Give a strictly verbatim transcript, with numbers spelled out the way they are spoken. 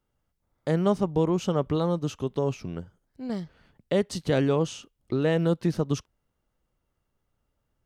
ενώ θα μπορούσαν απλά να το σκοτώσουν. Ναι. Έτσι κι αλλιώς λένε ότι θα το σκοτώσουν.